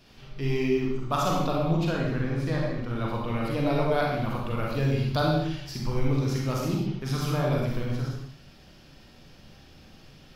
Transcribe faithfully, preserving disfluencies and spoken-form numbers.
Eh, vas a notar mucha diferencia entre la fotografía análoga y la fotografía digital, si podemos decirlo así. Esa es una de las diferencias